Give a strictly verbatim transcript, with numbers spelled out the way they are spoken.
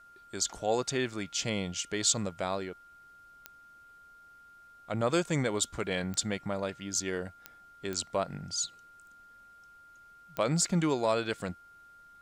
is qualitatively changed based on the value. Another thing that was put in to make my life easier is buttons. Buttons can do a lot of different things.